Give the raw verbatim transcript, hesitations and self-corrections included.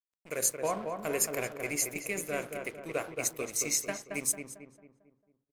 Respon a les característiques de l'arquitectura historicista dins